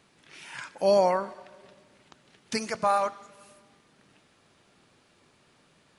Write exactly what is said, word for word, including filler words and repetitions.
Or think about